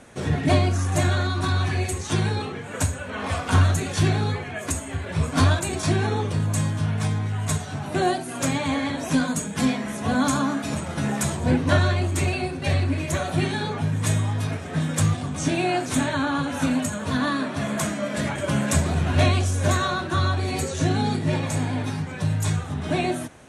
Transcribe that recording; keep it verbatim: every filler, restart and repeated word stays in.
Next time I'll be true, I'll be true, I'll be true. Footsteps on the dance floor remind me, baby, of you. Teardrops in my eyes. Next time I'll be true, yeah. With